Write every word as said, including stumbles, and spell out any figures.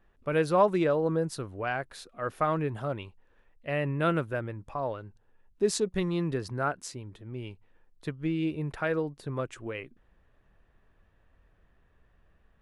But as all the elements of wax are found in honey, and none of them in pollen, this opinion does not seem to me to be entitled to much weight.